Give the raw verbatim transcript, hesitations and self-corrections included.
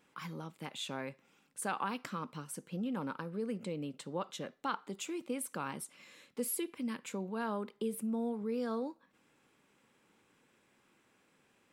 I love that show. So I can't pass opinion on it. I really do need to watch it. But the truth is, guys, the supernatural world is more real